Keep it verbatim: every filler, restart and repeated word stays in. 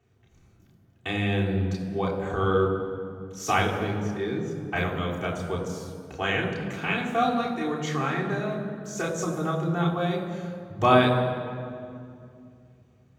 and what her side of things is. I don't know if that's what's planned. It kind of felt like they were trying to set something up in that way, but